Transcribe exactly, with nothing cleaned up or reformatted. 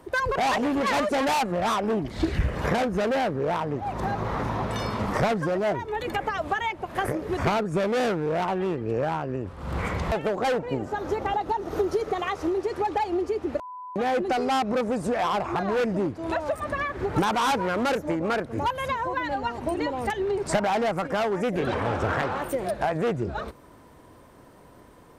اعلني خمسة آلاف اعلني خمسة آلاف اعلني خمسة آلاف خمسة آلاف اعلني اعلني ثقيتي صلجيك على قلبك من جيت العشر من جيت والداي من جيت لا يطلع بروفيسور ارحم ولدي ما بعدنا مرتي مرتي والله لا هو انا وحده ليه تكلمي سبعة آلاف هكا وزيدي زيدي